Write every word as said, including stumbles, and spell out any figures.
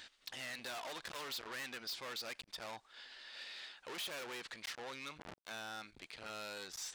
And uh, all the colors are random as far as I can tell. I wish I had a way of controlling them, um, because